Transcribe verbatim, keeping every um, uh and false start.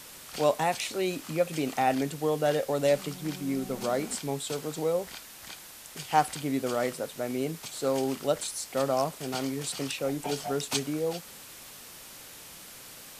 Well, actually, you have to be an admin to World Edit, or they have to give you the rights. Most servers will. Have to give you the rights, that's what I mean. So, let's start off, and I'm just going to show you for this first video